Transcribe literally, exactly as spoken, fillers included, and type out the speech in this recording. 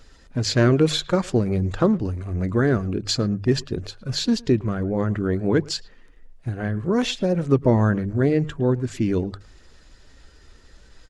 A sound of scuffling and tumbling on the ground at some distance assisted my wandering wits, and I rushed out of the barn and ran toward the field.